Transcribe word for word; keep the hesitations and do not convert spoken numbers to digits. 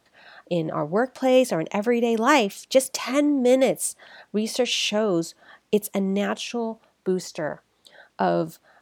in our workplace or in everyday life, just ten minutes, research shows it's a natural booster of